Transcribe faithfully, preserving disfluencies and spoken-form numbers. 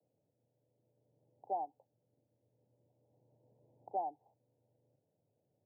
jump, jump.